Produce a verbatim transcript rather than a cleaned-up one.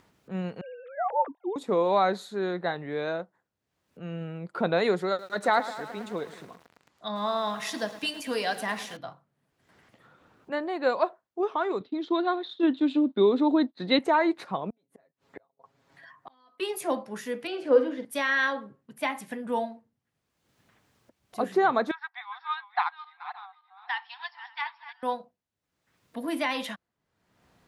嗯嗯，足球的话是感觉，嗯，可能有时候要加时，冰球也是吗？哦，是的，冰球也要加时的。那那个，哦，我好像有听说他是就是比如说会直接加一场比赛，冰球不是，冰球就是加加几分钟，就哦，是这样吗？就是比如说打平了打平了就是加几分钟，不会加一场。